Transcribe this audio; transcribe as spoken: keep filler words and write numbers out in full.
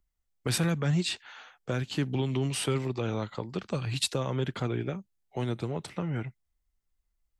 Mesela ben hiç, belki bulunduğumuz serverda alakalıdır da, hiç daha Amerikalıyla oynadığımı hatırlamıyorum.